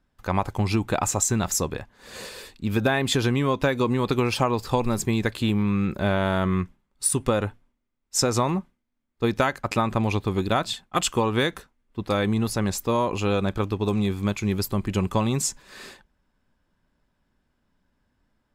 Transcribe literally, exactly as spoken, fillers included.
Ma taką żyłkę asasyna w sobie. I wydaje mi się, że mimo tego, mimo tego, że Charlotte Hornets mieli taki um, super sezon, to i tak Atlanta może to wygrać. Aczkolwiek tutaj minusem jest to, że najprawdopodobniej w meczu nie wystąpi John Collins.